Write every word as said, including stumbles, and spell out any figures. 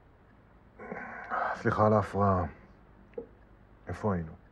סליחה על ההפרעה. איפה היינו?